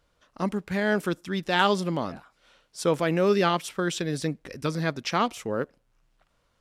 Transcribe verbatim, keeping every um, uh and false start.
I'm preparing for three thousand a month. Yeah. So if I know the ops person isn't doesn't have the chops for it,